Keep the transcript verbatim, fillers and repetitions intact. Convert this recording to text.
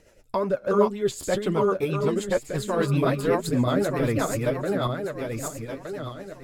on the earlier spectrum of ages, as far as my kids and mine, I've got a